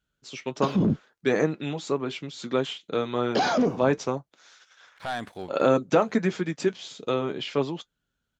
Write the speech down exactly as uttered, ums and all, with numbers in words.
so spontan beenden muss, aber ich müsste gleich, äh, mal weiter. Kein Problem. Äh, danke dir für die Tipps. Äh, ich versuche